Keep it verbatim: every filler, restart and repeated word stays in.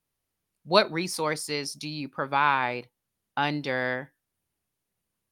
What resources do you provide under